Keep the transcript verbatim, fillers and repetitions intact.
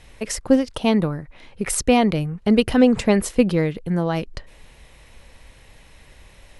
exquisite candor, expanding and becoming transfigured in the light.